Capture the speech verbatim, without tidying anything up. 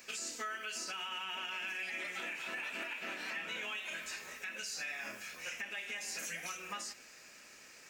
The spermicide and the ointment and the salve, and I guess everyone must